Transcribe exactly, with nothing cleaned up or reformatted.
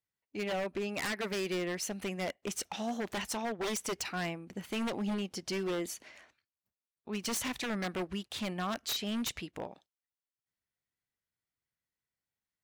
you know, being aggravated or something, that it's all, that's all wasted time. The thing that we need to do is we just have to remember we cannot change people.